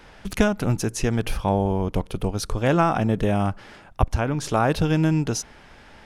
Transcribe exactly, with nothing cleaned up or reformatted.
Stuttgart und sitze hier mit Frau Doktor Doris Kurella, eine der Abteilungsleiterinnen des